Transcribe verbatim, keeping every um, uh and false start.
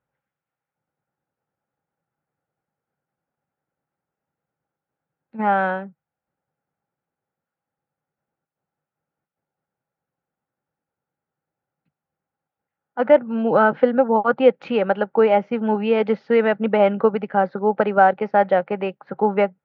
हाँ। अगर मु- अ, फिल्में बहुत ही अच्छी है, मतलब कोई ऐसी मूवी है जिससे मैं अपनी बहन को भी दिखा सकूं, परिवार के साथ जाके देख सकूं, व्यक्ति